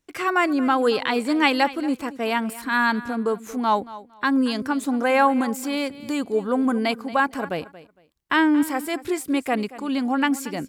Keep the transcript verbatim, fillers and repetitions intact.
खामानि मावै आइजें आइलाफोरनि थाखाय आं सानफ्रोमबो फुंआव आंनि ओंखाम संग्रायाव मोनसे दै गब्लं मोन्नायखौ बाथारबाय। आं सासे फ्रिज मेकानिकखौ लिंहरनांसिगोन।